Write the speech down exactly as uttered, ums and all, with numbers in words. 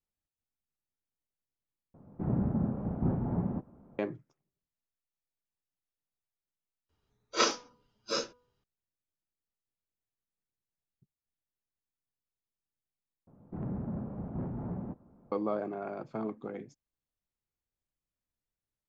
جامد. والله انا فاهمك كويس.